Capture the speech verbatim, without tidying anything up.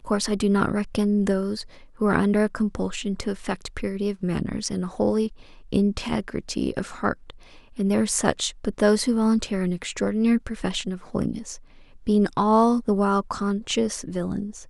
Of course, I do not reckon those who are under a compulsion to affect purity of manners and a holy integrity of heart, and there are such, but those who volunteer an extraordinary profession of holiness, being all the while conscious villains,